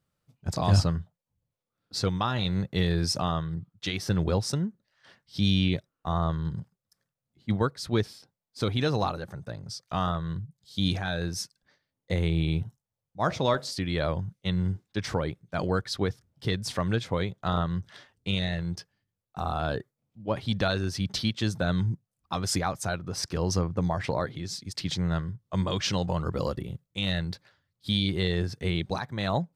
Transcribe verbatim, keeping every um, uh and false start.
That's awesome. Yeah. So mine is um, Jason Wilson. He um, he works with, so he does a lot of different things. Um, he has a martial arts studio in Detroit that works with kids from Detroit. Um, and uh, what he does is he teaches them, obviously outside of the skills of the martial art, he's he's teaching them emotional vulnerability. And he is a black male